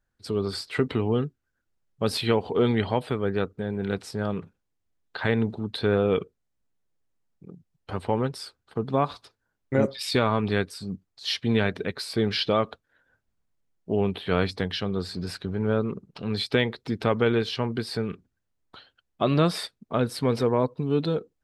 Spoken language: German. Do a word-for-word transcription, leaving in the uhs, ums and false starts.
sogar das Triple holen. Was ich auch irgendwie hoffe, weil die hatten ja in den letzten Jahren keine gute Performance vollbracht. Und Ja. dieses Jahr haben die halt, so- spielen die halt extrem stark. Und ja, ich denke schon, dass sie das gewinnen werden. Und ich denke, die Tabelle ist schon ein bisschen anders, als man es erwarten würde.